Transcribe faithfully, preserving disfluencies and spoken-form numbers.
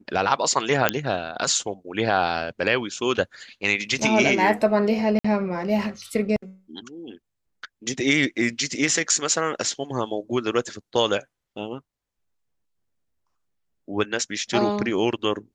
الالعاب اصلا ليها ليها اسهم وليها بلاوي سودا. يعني جي تي اه اي، الالعاب طبعا ليها ليها ليها حاجات كتير جدا. جي تي اي جي تي اي ستة مثلا اسهمها موجوده دلوقتي في الطالع، فاهمة؟ والناس بيشتروا اه بري اوردر